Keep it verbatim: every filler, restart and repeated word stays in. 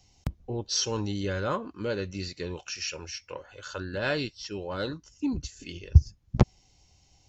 Ur ttṣunni ara mi ara d-izger uqcic amecṭuḥ, ixelleɛ, yettuɣal d timendeffirt.